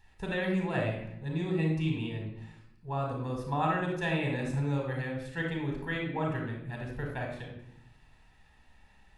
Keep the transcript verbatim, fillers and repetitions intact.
till there he lay, the new Endymion, while the most modern of Dianas hung over him, stricken with great wonderment at his perfection.